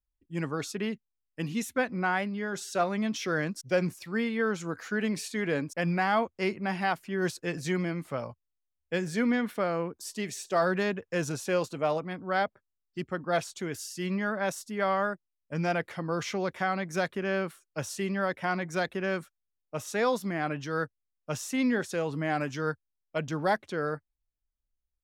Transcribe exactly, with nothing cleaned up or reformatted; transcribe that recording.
University. And he spent nine years selling insurance, then three years recruiting students, and now eight and a half years at ZoomInfo. At ZoomInfo, Steve started as a sales development rep. He progressed to a senior S D R, and then a commercial account executive, a senior account executive, a sales manager, a senior sales manager, a director,